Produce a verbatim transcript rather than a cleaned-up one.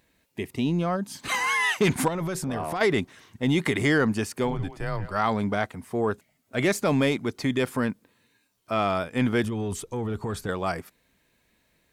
fifteen yards in front of us, and wow. they were fighting. And you could hear them just going to town, growling back and forth. I guess they'll mate with two different uh, individuals over the course of their life.